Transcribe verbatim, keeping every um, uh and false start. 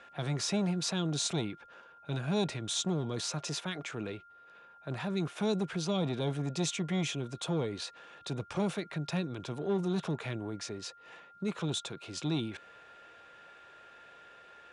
having seen him sound asleep and heard him snore most satisfactorily, and having further presided over the distribution of the toys to the perfect contentment of all the little Kenwigses, Nicholas took his leave.